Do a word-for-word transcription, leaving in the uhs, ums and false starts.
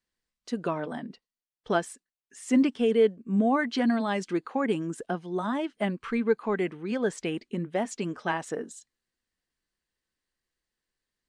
to Garland, plus syndicated, more generalized recordings of live and pre-recorded real estate investing classes.